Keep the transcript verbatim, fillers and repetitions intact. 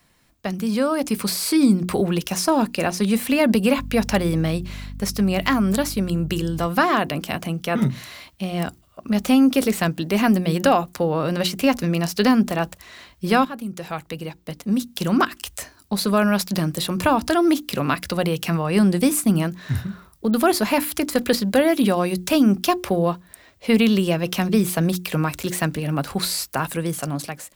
Det gör att vi får syn på olika saker. Alltså ju fler begrepp jag tar i mig, desto mer ändras ju min bild av världen, kan jag tänka. Mm. Att, eh, om jag tänker till exempel, det hände mig idag på universitetet med mina studenter, att jag hade inte hört begreppet mikromakt. Och så var det några studenter som pratade om mikromakt och vad det kan vara i undervisningen. Mm. Och då var det så häftigt, för plötsligt började jag ju tänka på hur elever kan visa mikromakt, till exempel genom att hosta för att visa någon slags